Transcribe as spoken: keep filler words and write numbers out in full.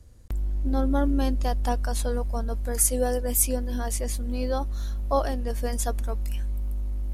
Normalmente ataca solo cuando percibe agresiones hacia su nido o en defensa propia.